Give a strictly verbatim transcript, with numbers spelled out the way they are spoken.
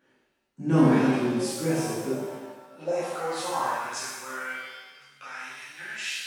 know how to express it, but life goes on, as it were, by inertia.